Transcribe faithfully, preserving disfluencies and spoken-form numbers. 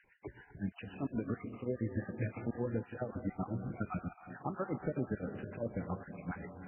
Some of the great stories that the world of salary. I'm very excited to talk about it tonight.